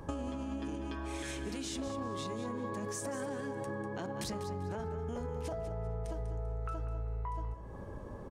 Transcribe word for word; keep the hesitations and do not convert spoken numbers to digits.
když může jen tak stát a před